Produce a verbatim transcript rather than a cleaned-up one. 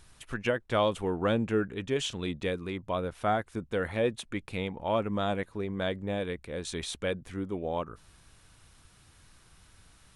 Projectiles were rendered additionally deadly by the fact that their heads became automatically magnetic as they sped through the water.